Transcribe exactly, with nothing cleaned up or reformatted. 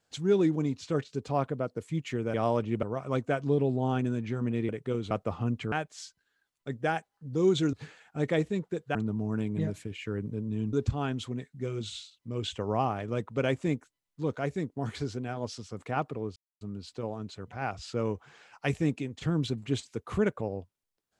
It's really when he starts to talk about the future, that theology about like that little line in the German Idiot, it goes out the hunter. That's like that. Those are like, I think that, that in the morning and yeah. the Fisher and the noon, the times when it goes most awry. Like, but I think, look, I think Marx's analysis of capitalism is still unsurpassed. So I think in terms of just the critical